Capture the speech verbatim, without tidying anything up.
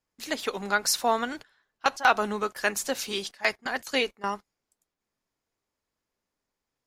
Sämtliche Umgangsformen, hatte aber nur begrenzte Fähigkeiten als Redner.